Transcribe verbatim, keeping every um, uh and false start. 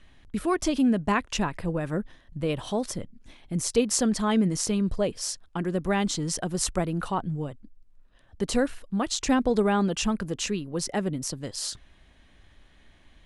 Before taking the backtrack, however, they had halted and stayed some time in the same place, under the branches of a spreading cottonwood. The turf, much trampled around the trunk of the tree, was evidence of this.